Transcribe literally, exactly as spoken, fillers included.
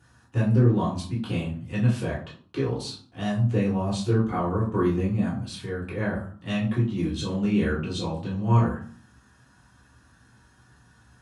Then their lungs became, in effect, gills, and they lost their power of breathing atmospheric air and could use only air dissolved in water.